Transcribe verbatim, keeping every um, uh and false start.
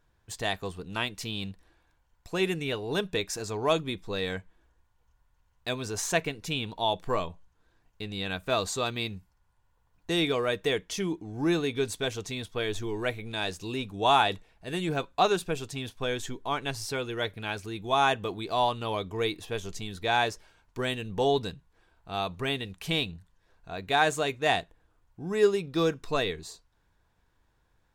tackles with nineteen, played in the Olympics as a rugby player, and was a second-team All-Pro in the N F L. So, I mean, there you go right there. Two really good special teams players who are recognized league-wide. And then you have other special teams players who aren't necessarily recognized league-wide, but we all know are great special teams guys. Brandon Bolden, uh, Brandon King, uh, guys like that. Really good players.